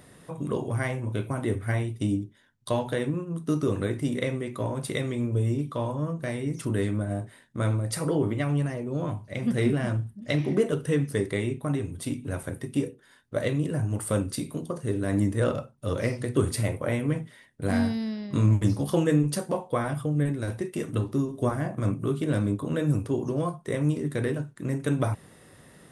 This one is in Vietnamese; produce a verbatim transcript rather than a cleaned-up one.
góc độ hay, một cái quan điểm hay, thì có cái tư tưởng đấy thì em mới có, chị em mình mới có cái chủ đề mà mà mà trao đổi với nhau như này, đúng không? Em thấy là em cũng biết được thêm về cái quan điểm của chị là phải tiết kiệm, và em nghĩ là một phần chị cũng có thể là nhìn thấy ở ở em, cái tuổi trẻ của em ấy, là Ừm, ừm, mình cũng không nên chắt bóp quá, không nên là tiết kiệm đầu tư quá, mà đôi khi là mình cũng nên hưởng thụ, đúng không? Thì em nghĩ cái đấy là nên cân bằng.